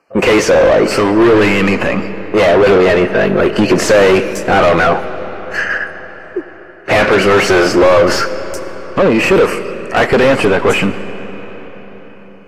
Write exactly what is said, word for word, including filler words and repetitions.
Okay, so like... So really anything. Yeah, literally anything. Like, you could say, I don't know, Pampers versus Loves. Oh, you should have. I could answer that question.